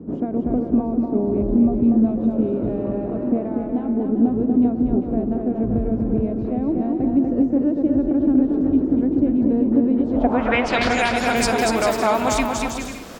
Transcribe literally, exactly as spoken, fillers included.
obszaru kosmosu, jak i mobilności, otwiera nabór nowych wniosków na to, żeby rozwijać się. Tak więc serdecznie zapraszamy wszystkich, którzy chcieliby dowiedzieć się czegoś więcej o programie Horyzont Europa.